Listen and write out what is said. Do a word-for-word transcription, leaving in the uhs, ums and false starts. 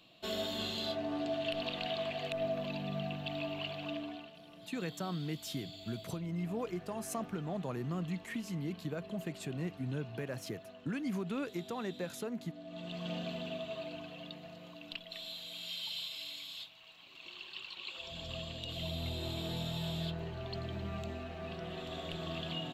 est un métier, le premier niveau étant simplement dans les mains du cuisinier qui va confectionner une belle assiette. Le niveau deux étant les personnes qui...